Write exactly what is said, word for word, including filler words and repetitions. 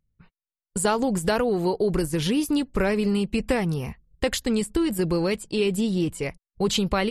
Залог здорового образа жизни – правильное питание. Так что не стоит забывать и о диете. Очень полезно